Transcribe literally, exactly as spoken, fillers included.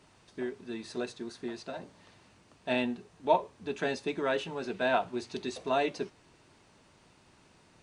the celestial sphere state. And what the Transfiguration was about was to display to